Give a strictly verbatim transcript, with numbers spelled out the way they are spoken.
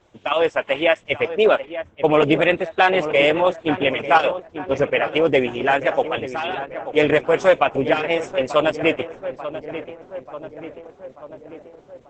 de estrategias efectivas, como los diferentes planes que hemos implementado, los operativos de vigilancia focalizada y el refuerzo de patrullajes en zonas críticas.